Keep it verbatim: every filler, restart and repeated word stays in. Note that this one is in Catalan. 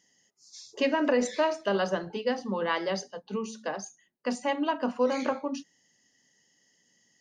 Queden restes de les antigues muralles etrusques que sembla que foren reconstruïdes.